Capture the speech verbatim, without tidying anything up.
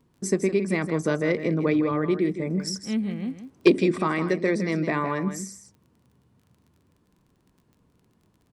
specific examples of it in the way you already do things. Mm-hmm. If you find that there's an imbalance,